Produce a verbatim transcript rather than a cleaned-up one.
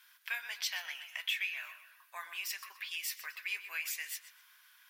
Vermicelli, a trio, or musical piece for three voices,